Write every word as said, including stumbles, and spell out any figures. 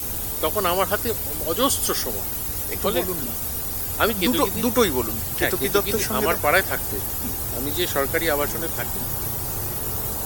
তখন আমার হাতে অজস্র সময়। বলুন না, আমি দুটোই বলুন। আমার পাড়ায় থাকতে, আমি যে সরকারি আবাসনে থাকি